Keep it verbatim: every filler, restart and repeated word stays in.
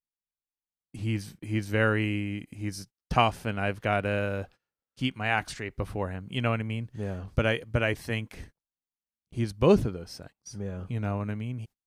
he's he's very he's tough, and I've got to keep my act straight before him. You know what I mean? Yeah. But I but I think he's both of those things. Yeah. You know what I mean?